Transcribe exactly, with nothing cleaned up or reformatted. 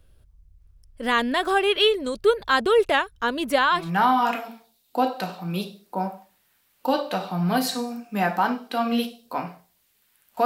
রান্নাঘরের এই নতুন আদলটা আমি যা Naro, kotohon Mikko, kotohon Mõsu ja pantom likko.